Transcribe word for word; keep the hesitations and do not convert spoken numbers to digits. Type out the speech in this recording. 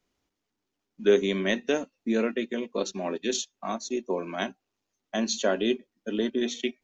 There he met the theoretical cosmologist R. C. Tolman and studied relativistic